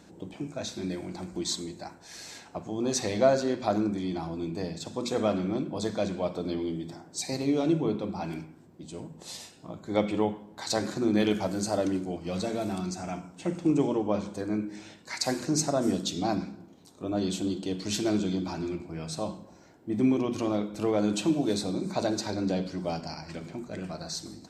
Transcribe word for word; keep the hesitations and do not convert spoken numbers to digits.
또 평가하시는 내용을 담고 있습니다. 앞부분에 세 가지의 반응들이 나오는데 첫 번째 반응은 어제까지 보았던 내용입니다. 세례요한이 보였던 반응이죠. 어, 그가 비록 가장 큰 은혜를 받은 사람이고 여자가 낳은 사람, 혈통적으로 봤을 때는 가장 큰 사람이었지만 그러나 예수님께 불신앙적인 반응을 보여서 믿음으로 들어가는 천국에서는 가장 작은 자에 불과하다 이런 평가를 받았습니다.